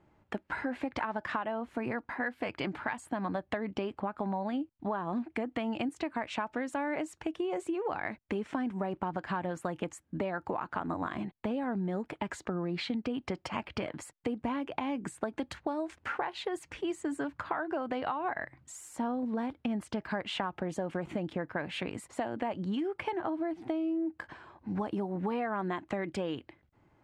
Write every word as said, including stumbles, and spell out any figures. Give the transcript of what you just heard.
The perfect avocado for your perfect impress them on the third date guacamole? Well, good thing Instacart shoppers are as picky as you are. They find ripe avocados like it's their guac on the line. They are milk expiration date detectives. They bag eggs like the twelve precious pieces of cargo they are. So let Instacart shoppers overthink your groceries so that you can overthink what you'll wear on that third date.